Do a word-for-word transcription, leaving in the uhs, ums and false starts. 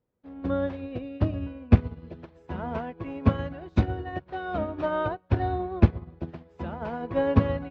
సాటి మనుషులతో మాత్రం సాగనని